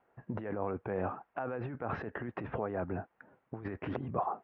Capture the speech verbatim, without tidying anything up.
dit alors le père, abattu par cette lutte effroyable, vous êtes libre.